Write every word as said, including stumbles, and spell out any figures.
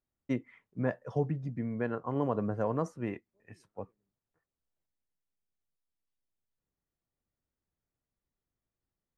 Bir me- hobi gibi mi, ben anlamadım mesela, o nasıl bir e, spor?